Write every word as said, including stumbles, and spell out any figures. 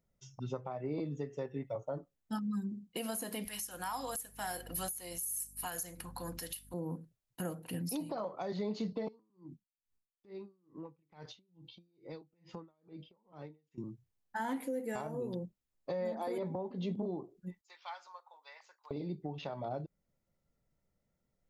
dos aparelhos, etc e tal, sabe? Uhum. E você tem personal ou você fa- vocês fazem por conta, tipo, própria, não sei? Então, a gente tem, tem um aplicativo que é o personal meio que online, assim, Ah, que sabe? legal. É, Não, que aí é legal. bom que, tipo, você faz uma conversa com ele por chamada,